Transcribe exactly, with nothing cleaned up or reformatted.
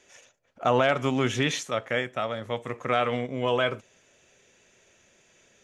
Alertologista, ok, está bem, vou procurar um, um alertologista.